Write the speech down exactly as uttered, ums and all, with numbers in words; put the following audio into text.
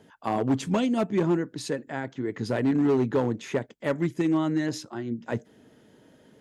uh, which might not be one hundred percent accurate because I didn't really go and check everything on this. I I